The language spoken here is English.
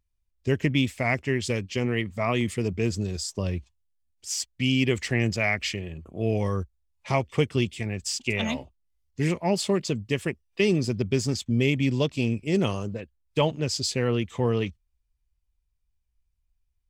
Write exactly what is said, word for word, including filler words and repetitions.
there could be factors that generate value for the business, like speed of transaction or how quickly can it scale. Okay. There's all sorts of different things that the business may be looking in on that don't necessarily correlate